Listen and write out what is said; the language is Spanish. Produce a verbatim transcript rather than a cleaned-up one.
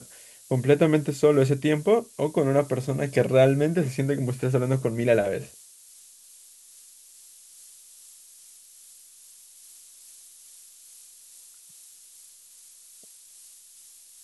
completamente solo ese tiempo o con una persona que realmente se siente como si estás hablando con mil a la vez.